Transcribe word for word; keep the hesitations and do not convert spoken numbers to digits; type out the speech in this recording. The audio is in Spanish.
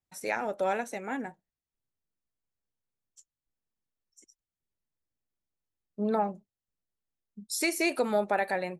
demasiado toda la semana. No. Sí, sí, como para calentar.